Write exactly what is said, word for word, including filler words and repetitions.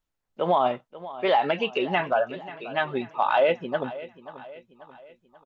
đúng rồi. Với lại mấy cái kỹ năng gọi là mấy cái kỹ năng huyền thoại ấy, thì nó cũng